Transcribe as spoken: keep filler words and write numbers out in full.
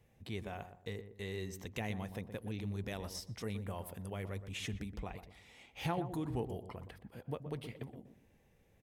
together is the game I think that William Webb Ellis dreamed of and the way rugby should be played. How good were Auckland? What, what you,